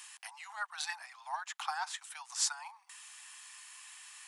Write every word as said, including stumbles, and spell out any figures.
And you represent a large class who feel the same?